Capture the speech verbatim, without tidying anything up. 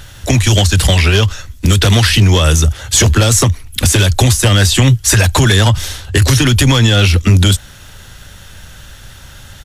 concurrence étrangère, notamment chinoise. Sur place, c'est la consternation, c'est la colère. Écoutez le témoignage de